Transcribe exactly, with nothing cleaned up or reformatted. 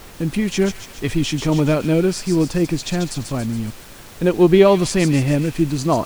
In future, if he should come without notice, he will take his chance of finding you, and it will be all the same to him if he does not.